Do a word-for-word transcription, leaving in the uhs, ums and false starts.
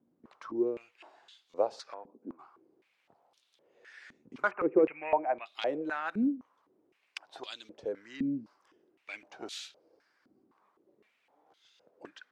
Tour, was auch immer. Ich möchte euch heute Morgen einmal einladen zu einem Termin beim TÜV. Und